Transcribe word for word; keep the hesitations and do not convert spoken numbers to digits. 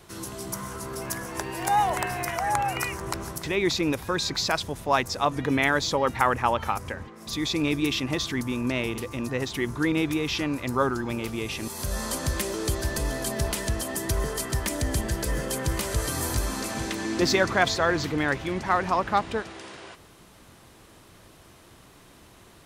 Today you're seeing the first successful flights of the Gamera solar-powered helicopter. So you're seeing aviation history being made in the history of green aviation and rotary wing aviation. This aircraft started as a Gamera human-powered helicopter.